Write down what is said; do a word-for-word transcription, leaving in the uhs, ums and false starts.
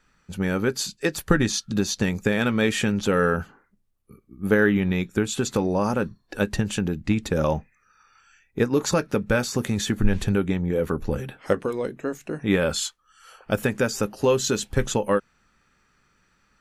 me of. It's it's pretty distinct. The animations are very unique. There's just a lot of attention to detail. It looks like the best-looking Super Nintendo game you ever played. Hyper Light Drifter? Yes. I think that's the closest pixel art